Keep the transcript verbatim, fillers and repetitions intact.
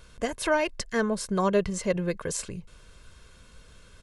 "That's right," Amos nodded his head vigorously.